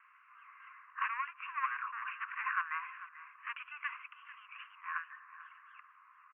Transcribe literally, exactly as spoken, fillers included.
Ar ôl i ti nôl yr holl lyfrau hanes, fedri di ddysgu hyd dy hunan.